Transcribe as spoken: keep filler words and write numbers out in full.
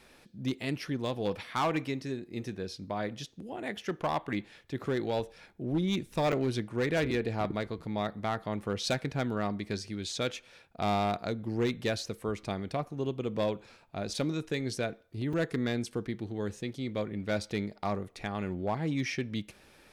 the entry level of how to get into, into this and buy just one extra property to create wealth, we thought it was a great idea to have Michael come back on for a second time around because he was such uh, a great guest the first time, and talk a little bit about uh, some of the things that he recommends for people who are thinking about investing out of town and why you should be